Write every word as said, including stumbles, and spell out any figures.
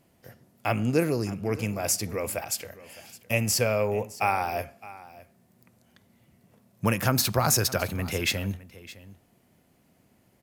I'm literally working less to grow faster. And so uh, when it comes to process documentation,